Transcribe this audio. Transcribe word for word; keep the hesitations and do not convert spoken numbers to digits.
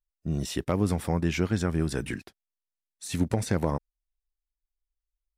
N'initiez pas vos enfants à des jeux réservés aux adultes. Si vous pensez avoir un